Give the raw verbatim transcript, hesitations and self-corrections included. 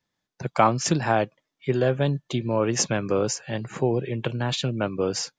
The council had eleven Timorese members and four international members.